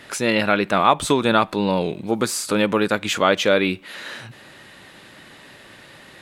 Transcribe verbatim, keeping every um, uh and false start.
Nehrali tam absolútne naplno, vôbec to neboli takí Švajčiari.